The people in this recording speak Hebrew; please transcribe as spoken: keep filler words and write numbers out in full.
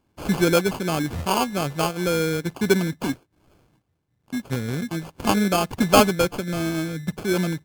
הפיזיולוגיה של ההליכה ועזר לריפוד אמנותי. אוקיי. אז כאן בכתיבה זה בעצם ביטוי אמנותי.